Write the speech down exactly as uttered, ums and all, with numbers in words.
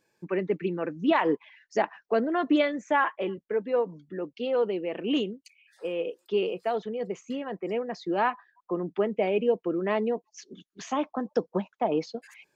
componente primordial. O sea, cuando uno piensa el propio bloqueo de Berlín, eh, que Estados Unidos decide mantener una ciudad con un puente aéreo por un año, ¿sabes cuánto cuesta eso?